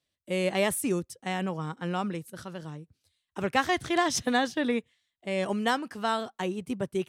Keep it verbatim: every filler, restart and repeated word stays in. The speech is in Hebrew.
היה סיוט, היה נורא, אני לא אמליץ לחבריי. אבל ככה התחילה השנה שלי. אמנם כבר הייתי בטיק